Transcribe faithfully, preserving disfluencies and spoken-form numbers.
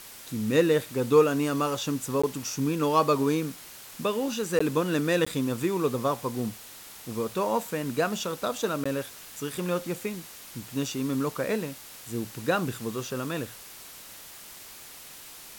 כי מלך גדול אני אמר השם צבאות וגשומי נורא בגויים. ברור שזה עלבון למלך אם יביאו לו דבר פגום. ובאותו אופן גם משרתיו של המלך צריכים להיות יפים, מפני שאם הם לא כאלה, זהו פגם בכבודו של המלך.